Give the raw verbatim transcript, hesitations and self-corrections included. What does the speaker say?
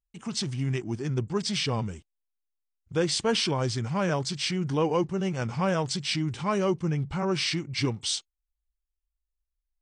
secretive unit within the British Army. They specialize in high-altitude low-opening and high-altitude high-opening parachute jumps.